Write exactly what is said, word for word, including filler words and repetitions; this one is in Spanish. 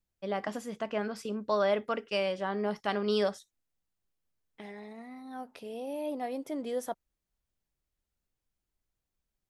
La casa se está quedando sin poder porque ya no están unidos. Ah, ok, no había entendido esa.